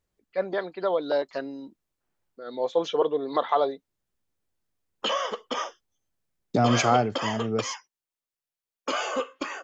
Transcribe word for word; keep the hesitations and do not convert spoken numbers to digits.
كان بيعمل كده ولا كان ما وصلش برضو للمرحله دي؟ يعني مش عارف يعني، بس